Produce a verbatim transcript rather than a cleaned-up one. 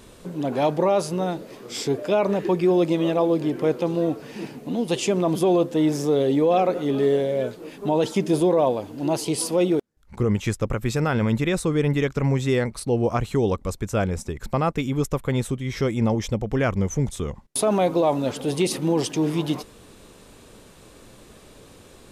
Многообразно, шикарно по геологии и минералогии, поэтому ну, зачем нам золото из ЮАР или малахит из Урала? У нас есть свое. Кроме чисто профессионального интереса, уверен директор музея, к слову, археолог по специальности, экспонаты и выставка несут еще и научно-популярную функцию. Самое главное, что здесь можете увидеть